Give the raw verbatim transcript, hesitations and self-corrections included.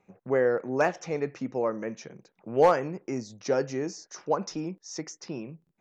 where left-handed people are mentioned. One is Judges twenty sixteen,